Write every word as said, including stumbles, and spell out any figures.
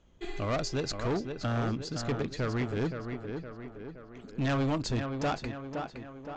Alright, so that's cool. Um, so let's go back to our reverb. Now we want to duck